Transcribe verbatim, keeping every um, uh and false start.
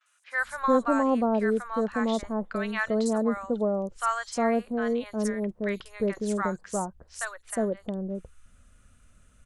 Pure from all body, pure from all passion, going out into the world, solitary, unanswered, breaking against rocks. So it sounded.